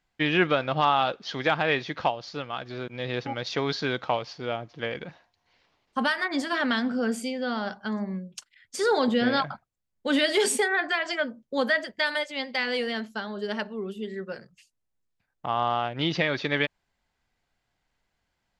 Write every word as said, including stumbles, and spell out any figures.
去日本的话，暑假还得去考试嘛，就是那些什么修士考试啊之类的。好吧，那你这个还蛮可惜的。嗯，其实我觉得，对，我觉得就现在在这个我在这丹麦这边待的有点烦，我觉得还不如去日本。啊，你以前有去那边